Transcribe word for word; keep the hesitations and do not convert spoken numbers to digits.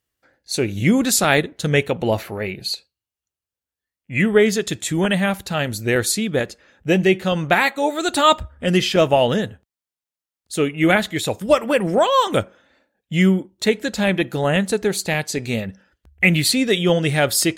So you decide to make a bluff raise. You raise it to two and a half times their C-bet, then they come back over the top and they shove all in. So you ask yourself, what went wrong? You take the time to glance at their stats again, and you see that you only have six